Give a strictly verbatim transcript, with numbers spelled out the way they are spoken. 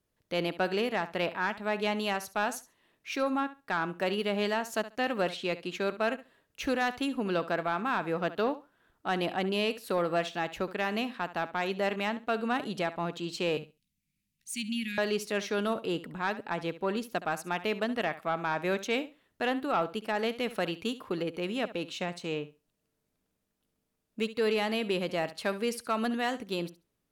તેને પગલે રાત્રે આઠ વાગ્યાની આસપાસ શોમાં કામ કરી રહેલા સત્તર વર્ષીય કિશોર પર છુરાથી હુમલો કરવામાં આવ્યો હતો અને અન્ય એક સોળ વર્ષના છોકરાને હાથાપાઈ દરમિયાન પગમાં ઈજા પહોંચી છે. સિડની રોયલ ઈસ્ટર શોનો એક ભાગ આજે પોલીસ તપાસ માટે બંધ રાખવામાં આવ્યો છે, પરંતુ આવતીકાલે તે ફરીથી ખુલે તેવી અપેક્ષા છે. વિક્ટોરિયાને બે હજાર છવ્વીસ કોમનવેલ્થ ગેમ્સ